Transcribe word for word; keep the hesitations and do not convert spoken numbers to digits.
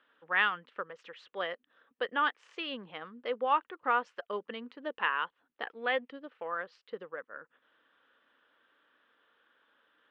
around for Mister Split, but not seeing him, they walked across the opening to the path that led through the forest to the river.